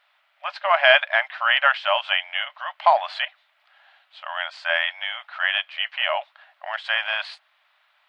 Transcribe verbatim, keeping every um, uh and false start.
let's go ahead and create ourselves a new group policy. So we're going to say new created G P O, and we're going to say this